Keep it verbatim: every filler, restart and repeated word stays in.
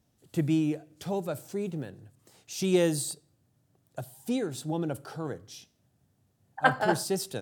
to be Tova Friedman. She is a fierce woman of courage, of persistence.